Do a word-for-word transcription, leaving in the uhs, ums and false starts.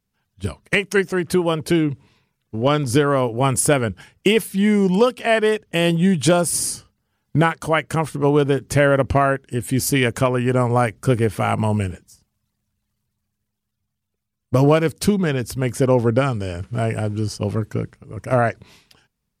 Joke. eight three three, two one two, one zero one seven. If you look at it and you just not quite comfortable with it, tear it apart. If you see a color you don't like, cook it five more minutes. But what if two minutes makes it overdone then? I, I just overcooked. Okay. All right.